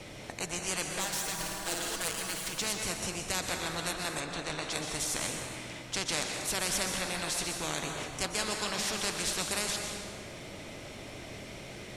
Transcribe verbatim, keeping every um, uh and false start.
e di dire basta ad una inefficiente attività per l'ammodernamento della centosei. Gegè, sarai sempre nei nostri cuori. Ti abbiamo conosciuto e visto crescere